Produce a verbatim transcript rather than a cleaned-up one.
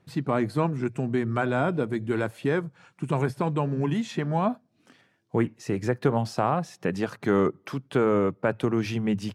Si par exemple je tombais malade avec de la fièvre tout en restant dans mon lit chez moi? Oui, c'est exactement ça. C'est-à-dire que toute euh, pathologie médicale